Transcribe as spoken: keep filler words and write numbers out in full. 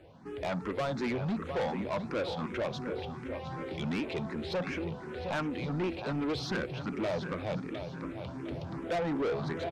and provides a unique form of personal transport, unique in conception and unique in the research that lies behind it. Barry Wills